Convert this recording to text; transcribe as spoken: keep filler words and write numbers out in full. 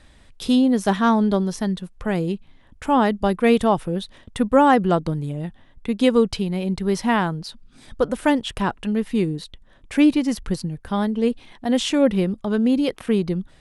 Keen as the hound on the scent of prey, tried by great offers to bribe Laudonnière to give Outina into his hands, but the French captain refused, treated his prisoner kindly, and assured him of immediate freedom